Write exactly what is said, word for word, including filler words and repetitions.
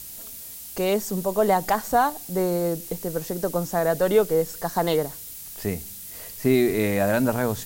que es un poco la casa de este proyecto consagratorio que es Caja Negra. Sí, sí, eh, a grandes rasgos